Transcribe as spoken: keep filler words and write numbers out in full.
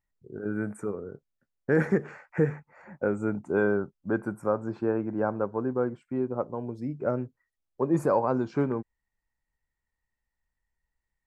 Das sind so, das sind äh, Mitte zwanzig-Jährige, die haben da Volleyball gespielt, hatten noch Musik an und ist ja auch alles schön und